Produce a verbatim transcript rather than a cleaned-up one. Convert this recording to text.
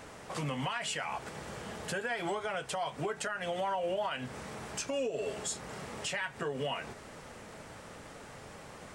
From the My Shop. Today we're going to talk Woodturning one oh one Tools, Chapter one.